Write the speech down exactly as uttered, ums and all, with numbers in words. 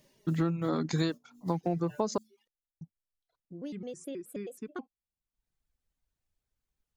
d'une grippe. Donc on peut pas savoir. Oui, mais c'est c'est- c'est pas